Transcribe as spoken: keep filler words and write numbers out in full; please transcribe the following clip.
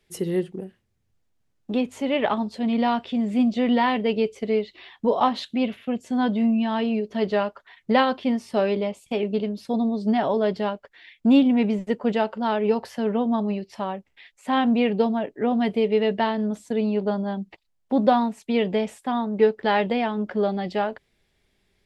Bitirir mi? Getirir Anthony, lakin zincirler de getirir. Bu aşk bir fırtına, dünyayı yutacak. Lakin söyle sevgilim, sonumuz ne olacak? Nil mi bizi kucaklar, yoksa Roma mı yutar? Sen bir Roma, Roma devi ve ben Mısır'ın yılanı. Bu dans bir destan, göklerde yankılanacak.